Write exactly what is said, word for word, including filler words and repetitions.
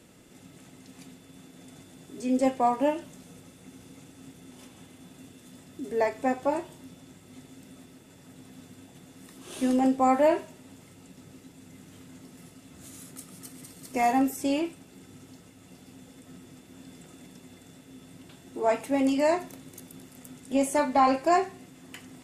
ginger powder, black pepper, cumin powder, carom seed, white vinegar, ये सब डालकर